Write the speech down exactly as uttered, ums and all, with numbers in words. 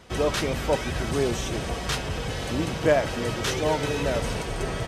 Y'all can't fuck with the real shit. We back, nigga, stronger than ever.